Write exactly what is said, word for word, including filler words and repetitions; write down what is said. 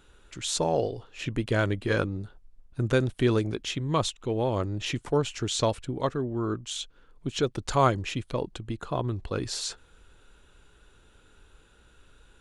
"Mister Saul," she began again, and then feeling that she must go on, she forced herself to utter words which at the time she felt to be commonplace.